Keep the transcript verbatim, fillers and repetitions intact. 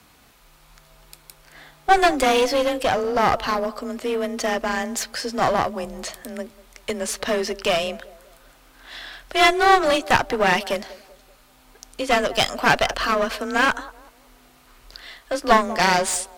One of them days we don't get a lot of power coming through wind turbines because there's not a lot of wind in the in the supposed game. But yeah, normally that'd be working. You'd end up getting quite a bit of power from that, as long as